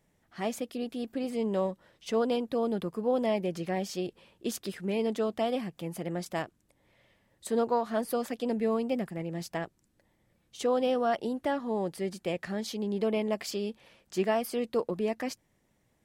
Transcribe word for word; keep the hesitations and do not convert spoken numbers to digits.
ハイセキュリティプリズンの少年棟の独房内で自害し、意識不明の状態で発見されました。その後、搬送先の病院で亡くなりました。少年はインターホンを通じて看守ににど連絡し、自害すると脅かし、